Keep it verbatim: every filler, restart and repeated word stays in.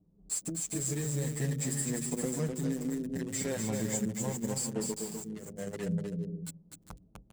С точки зрения количественных показателей мы не превышаем обычных норм в мирное время.